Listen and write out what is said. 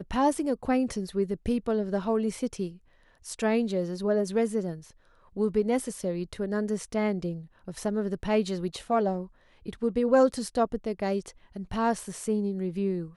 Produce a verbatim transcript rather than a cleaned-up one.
A passing acquaintance with the people of the Holy City, strangers as well as residents, will be necessary to an understanding of some of the pages which follow. It will be well to stop at the gate and pass the scene in review.